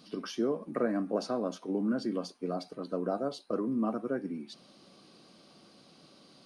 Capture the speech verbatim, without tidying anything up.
construcció reemplaçà les columnes i les pilastres daurades per un marbre gris.